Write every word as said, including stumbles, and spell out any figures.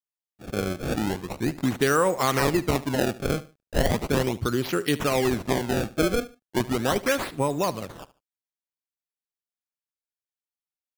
Uh, Who's Daryl? I'm Andy. Thank you, Madison. Outstanding producer. It's always Dan Dan Susan. If you like us, well, love us.